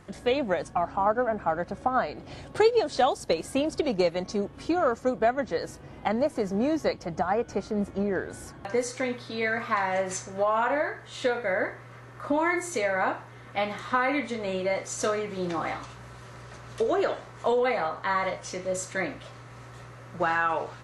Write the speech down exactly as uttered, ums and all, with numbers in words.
Favorites are harder and harder to find. Premium shelf space seems to be given to pure fruit beverages, and this is music to dietitians' ears. This drink here has water, sugar, corn syrup, and hydrogenated soybean oil. Oil? Oil added to this drink. Wow.